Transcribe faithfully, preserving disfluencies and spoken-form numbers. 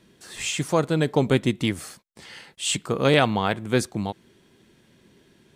și foarte necompetitiv. Și că ăia mari, vezi cum au